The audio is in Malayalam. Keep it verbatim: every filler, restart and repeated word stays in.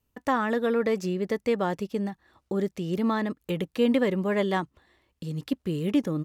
ത്ത ആളുകളുടെ ജീവിതത്തെ ബാധിക്കുന്ന ഒരു തീരുമാനം എടുക്കേണ്ടി വരുമ്പോഴെല്ലാം എനിക്ക് പേടി തോന്നും.